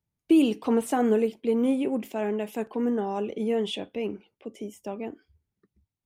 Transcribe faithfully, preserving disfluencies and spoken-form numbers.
Bill kommer sannolikt bli ny ordförande för Kommunal i Jönköping på tisdagen.